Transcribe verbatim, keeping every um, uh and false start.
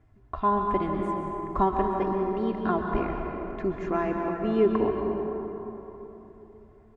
Confidence. Confidence that you need out there to drive a vehicle.